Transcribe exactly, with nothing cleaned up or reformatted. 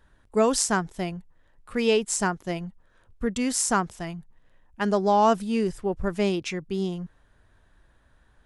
grow something, create something, produce something, and the law of youth will pervade your being.